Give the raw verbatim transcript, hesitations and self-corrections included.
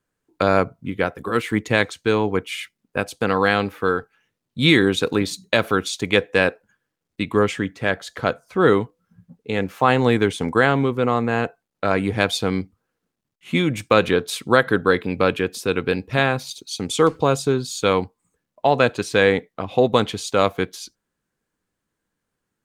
Uh, you got the grocery tax bill, which that's been around for years, at least efforts to get that the grocery tax cut through. And finally, there's some ground movement on that. Uh, you have some huge budgets, record-breaking budgets that have been passed, some surpluses. So all that to say, a whole bunch of stuff. It's